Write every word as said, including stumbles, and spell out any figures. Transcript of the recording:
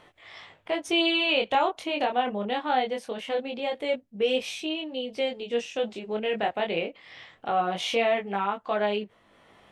কাজে এটাও ঠিক, আমার মনে হয় যে সোশ্যাল মিডিয়াতে বেশি নিজের নিজস্ব জীবনের ব্যাপারে শেয়ার না করাই